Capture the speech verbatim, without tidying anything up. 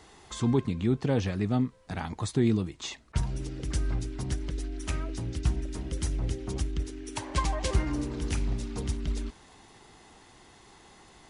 Subotnjeg jutra želi vam Ranko Stojilović.